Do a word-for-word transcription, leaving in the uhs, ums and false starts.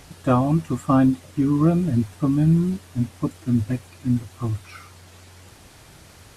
down to find Urim and Thummim and put them back in the pouch.